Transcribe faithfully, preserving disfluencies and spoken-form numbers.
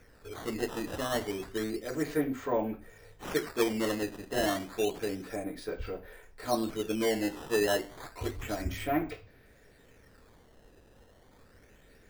significant sizes. The everything from sixteen millimeters down, fourteen, ten, et cetera, comes with the normal C eight quick change shank.